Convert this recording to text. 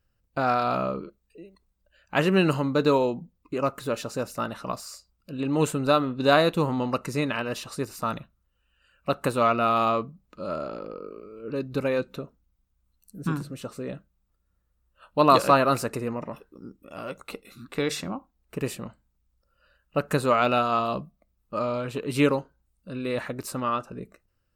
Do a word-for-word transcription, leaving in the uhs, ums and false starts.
آه عجبني انهم بدأوا يركزوا على الشخصيات الثانية. خلاص اللي الموسم ذا من بدايته هم مركزين على الشخصيات الثانية. ركزوا على آه ريد ريوتو، نسيت اسم الشخصية والله صاير انسى كثير مرة. كريشيما كريشيما ركزوا على آه جيرو اللي حق السماعات هذيك.